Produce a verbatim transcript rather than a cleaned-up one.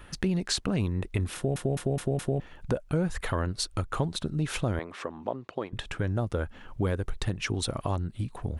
It's been explained in four four four four four that Earth currents are constantly flowing from one point to another where the potentials are unequal.